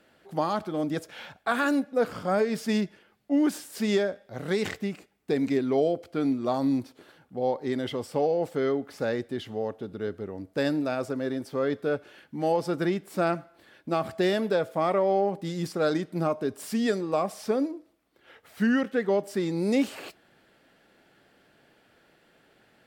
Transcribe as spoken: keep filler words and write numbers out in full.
gewartet und jetzt endlich können sie ausziehen Richtung dem gelobten Land, wo ihnen schon so viel gesagt ist worden darüber. Und dann lesen wir in zweiten Mose dreizehn, nachdem der Pharao die Israeliten hatte ziehen lassen, führte Gott sie nicht